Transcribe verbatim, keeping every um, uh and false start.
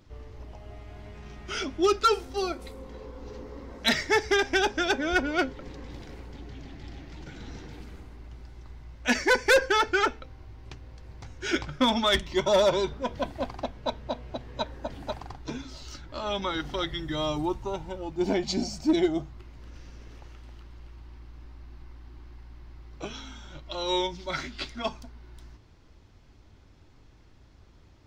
What the fuck? Oh my god. Oh my fucking god. What the hell did I just do? Oh my god.